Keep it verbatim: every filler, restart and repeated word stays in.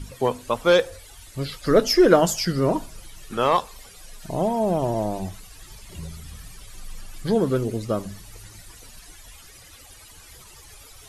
Point, parfait. Je peux la tuer là, hein, si tu veux. Hein. Non. Oh. Bonjour ma bonne grosse dame.